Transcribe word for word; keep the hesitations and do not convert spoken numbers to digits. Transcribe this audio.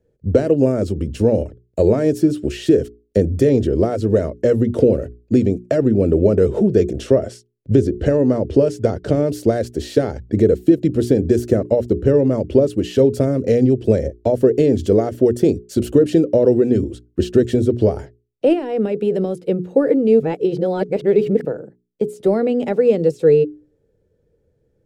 Battle lines will be drawn, alliances will shift, and danger lies around every corner, leaving everyone to wonder who they can trust. Visit ParamountPlus.com slash The Chi to get a fifty percent discount off the Paramount Plus with Showtime annual plan. Offer ends July fourteenth. Subscription auto-renews. Restrictions apply. A I might be the most important new. It's storming every industry.